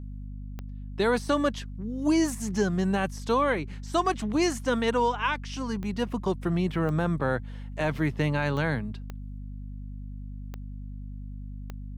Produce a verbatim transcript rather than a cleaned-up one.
There is so much wisdom in that story. So much wisdom, it will actually be difficult for me to remember everything I learned.